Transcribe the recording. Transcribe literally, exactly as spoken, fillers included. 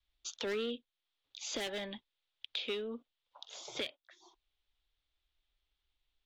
three, seven, two, six.